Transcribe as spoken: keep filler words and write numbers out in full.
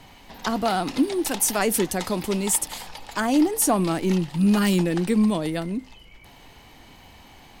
Aber mh, verzweifelter Komponist, einen Sommer in meinen Gemäuern.